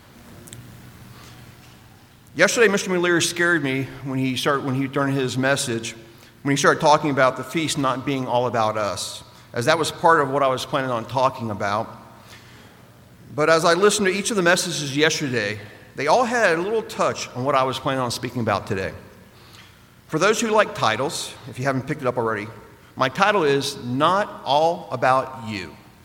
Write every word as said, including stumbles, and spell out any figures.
Yesterday, Mister Mueller scared me when he started, when he during his message, when he started talking about the feast not being all about us, as that was part of what I was planning on talking about. But as I listened to each of the messages yesterday, they all had a little touch on what I was planning on speaking about today. For those who like titles, if you haven't picked it up already, my title is Not All About You.